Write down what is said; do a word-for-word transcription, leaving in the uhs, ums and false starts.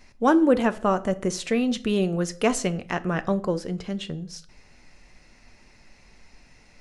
One would have thought that this strange being was guessing at my uncle's intentions.